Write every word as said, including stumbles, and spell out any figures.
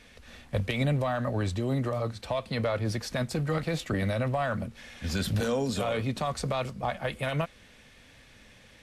And being in an environment where he's doing drugs, talking about his extensive drug history in that environment. Is this pills? Uh, he talks about, I, I, and I'm not